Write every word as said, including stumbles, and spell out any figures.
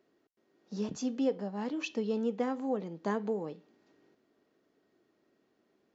Я тебе говорю, что я недоволен тобой.